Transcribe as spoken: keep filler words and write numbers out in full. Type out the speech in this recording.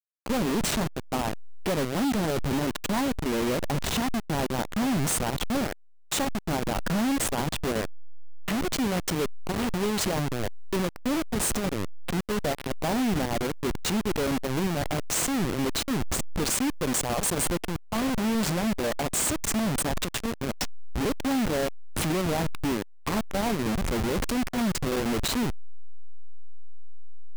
Great Shopify. Get a one dollar per month trial period at shopify.com slash work. Shopify.com slash work. How would you like to look five years younger? In a clinical study, people that were body matter with Juvederm Voluma X C in the cheeks perceived themselves as looking five years younger at six months after treatment. Look younger, feel like you. Add volume for lift and contour in the cheek.